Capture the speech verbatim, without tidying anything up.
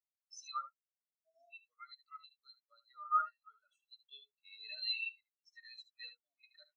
reciban un correo electrónico el cual llevaba dentro del asunto que era del Ministerio de Seguridad Pública,